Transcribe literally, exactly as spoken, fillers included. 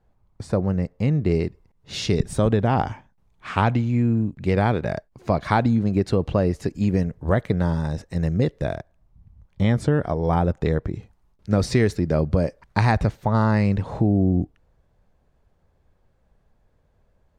So when it ended, shit, so did I. How do you get out of that? Fuck, how do you even get to a place to even recognize and admit that? Answer, a lot of therapy. No, seriously though, but I had to find who